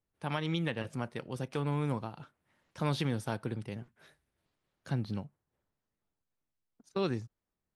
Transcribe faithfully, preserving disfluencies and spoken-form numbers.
たまにみんなで集まってお酒を飲むのが楽しみのサークルみたいな感じの。そうです。